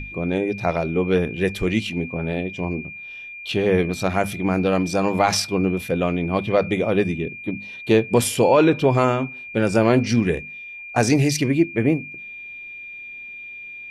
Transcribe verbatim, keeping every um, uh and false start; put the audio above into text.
کنه، یه تقلب رتوریک میکنه، چون که مثلا حرفی که من دارم میزنم وصل کنه به فلان اینها که بعد بگه آره دیگه، که با سوال تو هم به نظر من جوره، از این حیث که بگی ببین